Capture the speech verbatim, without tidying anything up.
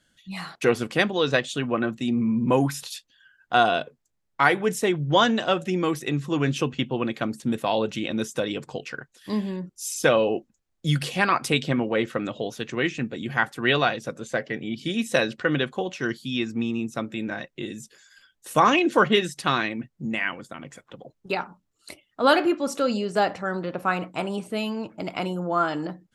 Yeah. Joseph Campbell is actually one of the most, uh, I would say one of the most influential people when it comes to mythology and the study of culture. Mm-hmm. So you cannot take him away from the whole situation, but you have to realize that the second he, he says primitive culture, he is meaning something that is fine for his time, now is not acceptable. Yeah. A lot of people still use that term to define anything and anyone